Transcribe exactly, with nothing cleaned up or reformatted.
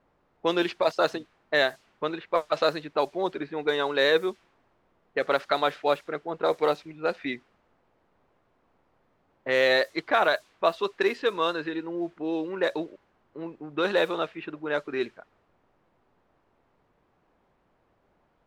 quando eles passassem, é, quando eles passassem de tal ponto, eles iam ganhar um level, que é para ficar mais forte para encontrar o próximo desafio. É, e cara, passou três semanas, ele não upou um, um, um, dois levels na ficha do boneco dele, cara.